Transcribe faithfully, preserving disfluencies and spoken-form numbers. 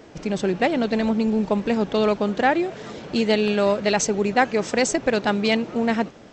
Destino Sol y Playa no tenemos ningún complejo, todo lo contrario, y de, lo, de la seguridad que ofrece, pero también unas